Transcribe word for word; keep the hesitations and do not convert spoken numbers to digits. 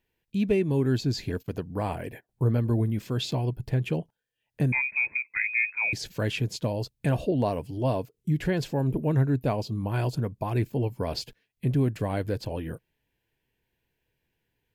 eBay Motors is here for the ride. Remember when you first saw the potential? And fresh installs and a whole lot of love, you transformed one hundred thousand miles and a body full of rust into a drive that's all your